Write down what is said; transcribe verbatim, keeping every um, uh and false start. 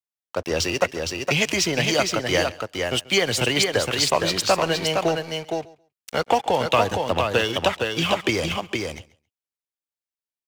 Hiekkatie siitä, tie siitä. Heti siinä hiekkatien, jos pienessä risteyksessä oli siis tämmöinen niin kuin kokoon taitettava pöytä, ihan pieni.